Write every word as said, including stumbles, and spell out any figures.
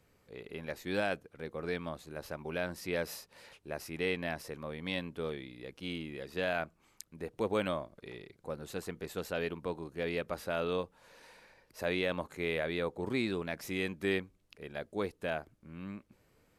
en la ciudad, recordemos las ambulancias, las sirenas, el movimiento y de aquí y de allá. Después, bueno, eh, cuando ya se empezó a saber un poco qué había pasado, sabíamos que había ocurrido un accidente en la cuesta mmm,